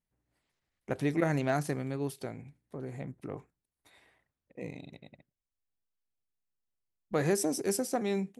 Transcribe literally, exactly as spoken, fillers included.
Las películas animadas a mí me gustan, por ejemplo. eh, pues esas, esas también.